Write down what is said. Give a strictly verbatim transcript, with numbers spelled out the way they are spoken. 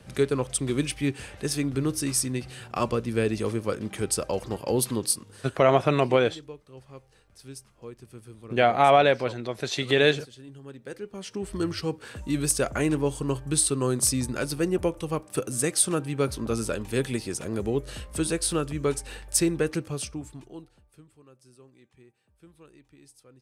gehört ja noch zum Gewinnspiel, deswegen benutze ich sie nicht, aber die werde ich auf jeden Fall in Kürze auch noch ausnutzen. Por Amazon no puedes. Wenn ihr Bock drauf habt, Twist heute für fünfhundert. Ja, ah, vale, pues entonces si quieres. Ständig nochmal die Battle Pass Stufen im Shop. Ihr wisst ja, eine Woche noch bis zur neuen Season. Also wenn ihr Bock drauf habt, für sechshundert V-Bucks, und das ist ein wirkliches Angebot, für sechshundert V-Bucks, zehn Battle Pass Stufen und fünfhundert Saison E P. fünfhundert E P ist zwar nicht